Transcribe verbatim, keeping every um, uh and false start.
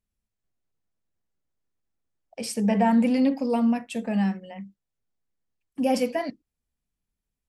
İşte beden dilini kullanmak çok önemli. Gerçekten